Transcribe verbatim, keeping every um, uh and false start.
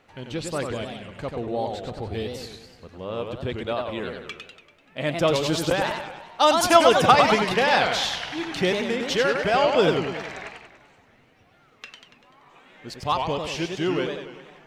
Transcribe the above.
And just, just like, like that, you know, a couple walks, a couple hits. Would love to pick it up here. And, and does, does just that. that. Until a diving catch. You kidding me? Jared Belvin. This pop-up should do it.